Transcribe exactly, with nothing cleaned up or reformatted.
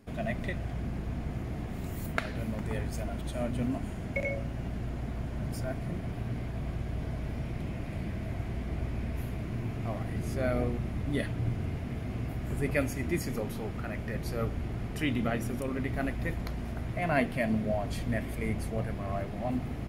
connected. I don't know there is enough charge or not. Exactly. Alright, so yeah, as you can see, this is also connected, so three devices already connected, and I can watch Netflix, whatever I want.